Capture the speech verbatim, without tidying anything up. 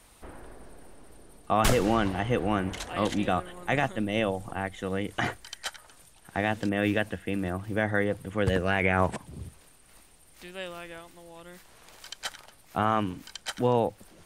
Oh, I hit one. I hit one. Oh, you got. I got the male actually. I got the male. You got the female. You better hurry up before they lag out. Do they lag out in the water? Um. Well,